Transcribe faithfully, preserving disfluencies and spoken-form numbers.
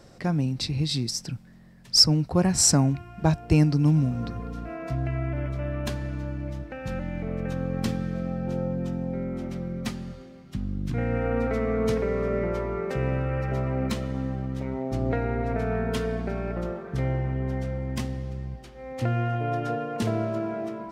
unicamente registro. Sou um coração batendo no mundo.